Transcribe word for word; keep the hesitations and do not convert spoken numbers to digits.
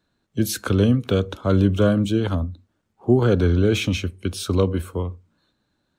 It's claimed that Halil Ibrahim Ceyhan, who had a relationship with Sıla before,